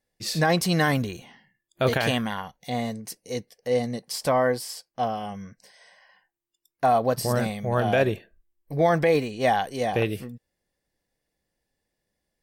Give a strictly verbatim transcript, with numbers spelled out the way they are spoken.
nineteen ninety. Okay. It came out, and it and it stars um, uh, what's Warren, his name? Warren uh, Beatty. Warren Beatty. Yeah, yeah. Beatty.